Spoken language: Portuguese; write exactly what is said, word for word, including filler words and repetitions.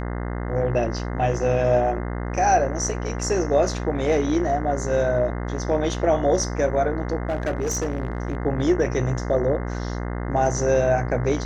Verdade. Mas, uh, cara, não sei o que, que vocês gostam de comer aí, né? Mas, uh, principalmente para almoço, porque agora eu não tô com a cabeça em, em comida, que nem tu falou. Mas uh, acabei de